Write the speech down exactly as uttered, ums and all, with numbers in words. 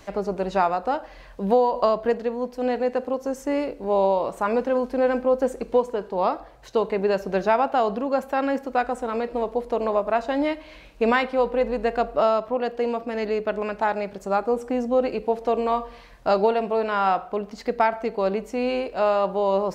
за државата во предреволуционерните процеси, во самиот револуционерен процес и после тоа што ќе биде со државата, а од друга страна исто така се наметнува повторно прашање, имајќи во предвид дека пролетта имавме нели парламентарни и председателски избори и повторно голем број на политички партии и коалиции во